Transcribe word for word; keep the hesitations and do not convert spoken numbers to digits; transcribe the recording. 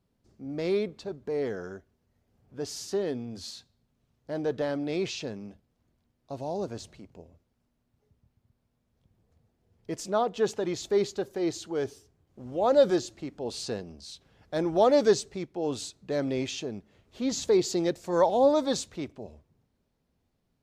made to bear the sins and the damnation of all of his people. It's not just that he's face to face with one of his people's sins and one of his people's damnation. He's facing it for all of his people.